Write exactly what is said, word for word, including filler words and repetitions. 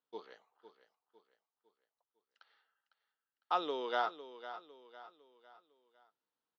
Allora, allora, allora, allora, allora.